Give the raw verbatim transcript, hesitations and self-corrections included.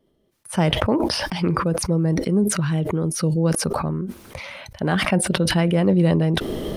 Zeitpunkt, einen kurzen Moment innezuhalten und zur Ruhe zu kommen. Danach kannst du total gerne wieder in dein